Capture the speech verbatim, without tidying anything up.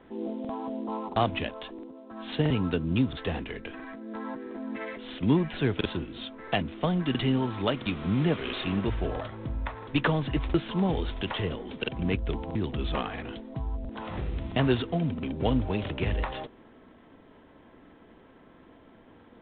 Object, setting the new standard. Smooth surfaces and fine details like you've never seen before. Because it's the smallest details that make the real design. And there's only one way to get it.